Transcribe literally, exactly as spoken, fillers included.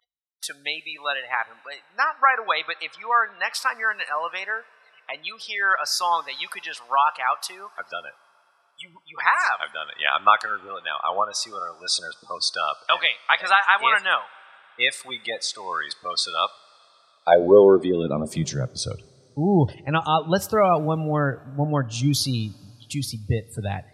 to maybe let it happen. But not right away, but if you are, next time you're in an elevator and you hear a song that you could just rock out to. I've done it. You you have? I've done it, yeah. I'm not going to reveal it now. I want to see what our listeners post up. Okay, because I, I, I want to know. If we get stories posted up, I will reveal it on a future episode. Ooh, and uh, let's throw out one more one more juicy juicy bit for that.